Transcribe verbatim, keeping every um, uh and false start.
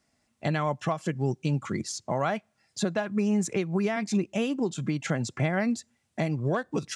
and our profit will increase, all right? So that means if we actually able to be transparent and work with